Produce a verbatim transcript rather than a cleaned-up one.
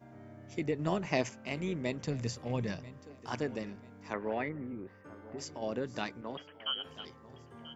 He did not have any mental disorder other than heroin use disorder diagnosed.